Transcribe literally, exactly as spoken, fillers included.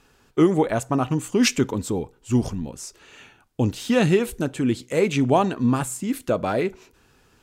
irgendwo erstmal nach einem Frühstück und so suchen muss. Und hier hilft natürlich A G eins massiv dabei,